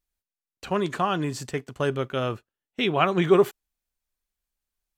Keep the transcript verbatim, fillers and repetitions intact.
Tony Khan needs to take the playbook of, hey, why don't we go to